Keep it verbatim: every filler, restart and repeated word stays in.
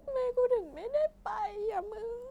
แม่กูถึงไม่ได้ไปอ่ะมึง